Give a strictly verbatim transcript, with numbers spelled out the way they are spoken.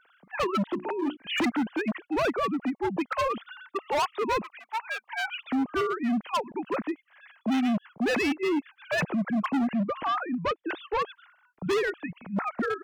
I would suppose she could think like other people because the thoughts of other people had passed through her in tolerable plenty, leaving many a phantom conclusion behind, but this was their thinking, not her.